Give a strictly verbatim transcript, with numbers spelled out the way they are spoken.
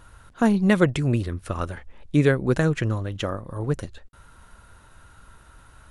I never do meet him, father, either without your knowledge or, or with it.